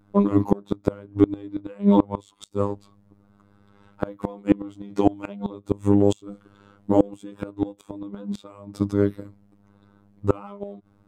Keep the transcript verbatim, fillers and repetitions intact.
een korte tijd beneden de engelen was gesteld. Hij kwam immers niet om engelen te verlossen, maar om zich het lot van de mensen aan te trekken. Daarom